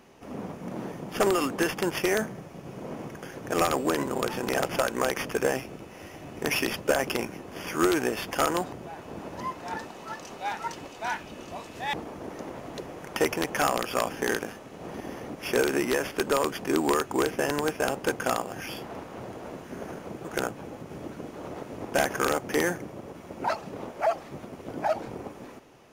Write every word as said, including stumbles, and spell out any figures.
Some little distance here. Got a lot of wind noise in the outside mics today. Here she's backing through this tunnel. Taking the collars off here to show that yes, the dogs do work with and without the collars. We're going to back her up here.